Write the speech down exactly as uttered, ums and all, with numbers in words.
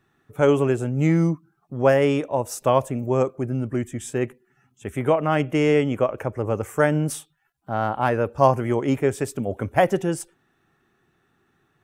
The proposal is a new way of starting work within the Bluetooth S I G. So if you've got an idea and you've got a couple of other friends, uh, either part of your ecosystem or competitors,